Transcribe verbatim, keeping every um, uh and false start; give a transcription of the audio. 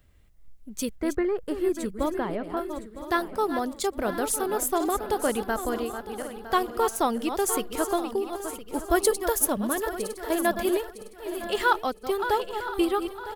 ଯେତେବେଳେ ଏହି ଯୁବ ଗାୟକ ତାଙ୍କ ମଞ୍ଚ ପ୍ରଦର୍ଶନ ସମାପ୍ତ କରିବା ପରେ ତାଙ୍କ ସଙ୍ଗୀତ ଶିକ୍ଷକଙ୍କୁ ଉପଯୁକ୍ତ ସମ୍ମାନ ଦେଖାଇ ନଥିଲେ, ଏହା ଅତ୍ୟନ୍ତ ବିରକ୍ତ